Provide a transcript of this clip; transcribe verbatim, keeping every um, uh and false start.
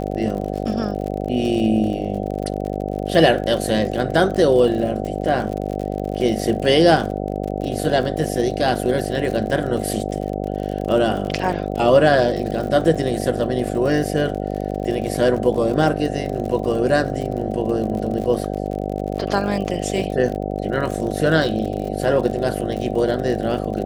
digamos. Uh-huh. Y ya la, o sea, el cantante o el artista que se pega y solamente se dedica a subir al escenario a cantar no existe. Ahora, claro. ahora el cantante tiene que ser también influencer, tiene que saber un poco de marketing, un poco de branding, un poco de un montón de cosas. Totalmente, sí. ¿Sí? Si no, no funciona, y salvo que tengas un equipo grande de trabajo que